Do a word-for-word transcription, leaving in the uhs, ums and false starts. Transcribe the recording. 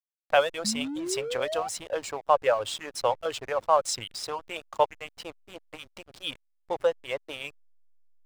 台湾流行疫情指挥中心二十五号表示，从二十六号起修订 COVID 十九 病例定义，不分年龄、